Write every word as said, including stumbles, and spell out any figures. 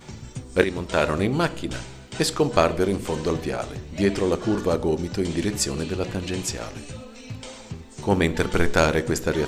Rimontarono in macchina e scomparvero in fondo al viale, dietro la curva a gomito in direzione della tangenziale. Come interpretare questa reazione?